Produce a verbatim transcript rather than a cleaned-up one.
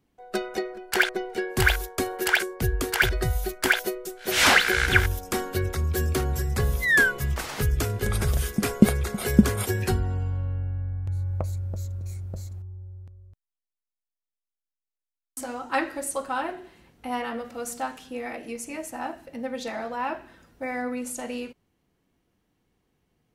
So I'm Crystal Kahn, and I'm a postdoc here at U C S F in the Ruggiero Lab, where we study